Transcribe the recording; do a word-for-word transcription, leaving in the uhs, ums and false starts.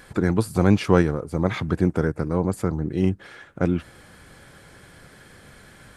يعني بص زمان شويه بقى، زمان حبتين ثلاثه، اللي هو مثلا من ايه،